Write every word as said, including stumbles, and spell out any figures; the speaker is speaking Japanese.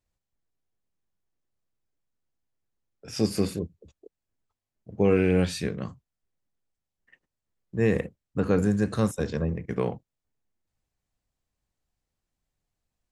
そうそうそう。怒られるらしいよな。で、だから全然関西じゃないんだけど、